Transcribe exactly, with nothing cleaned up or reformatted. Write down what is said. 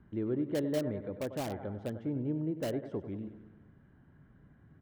Delivery केल्ल्या मेकअपाच्या आयटम्सांची निमणी तारीख सोंपिल्ली.